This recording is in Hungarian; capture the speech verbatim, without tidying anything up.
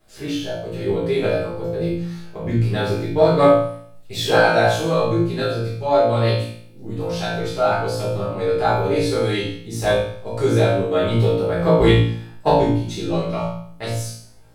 frissebb, hogyha jól tévedek, akkor pedig a Bükki Nemzeti Parkban, és ráadásul a Bükki Nemzeti Parkban egy újdonsággal is találkozhatnak majd a tábor résztvevői, hiszen a közelmúltban nyitotta meg kapuit a Bükki Csillagra. Ez